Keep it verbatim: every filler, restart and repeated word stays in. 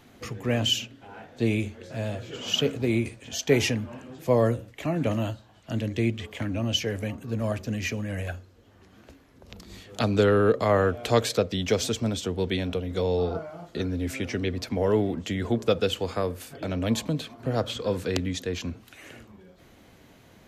progress the uh, sta- the station for Carndonagh and indeed Carndonagh serving the North and Inishowen area. And there are talks that the Justice Minister will be in Donegal in the near future, maybe tomorrow. Do you hope that this will have an announcement, perhaps, of a new station?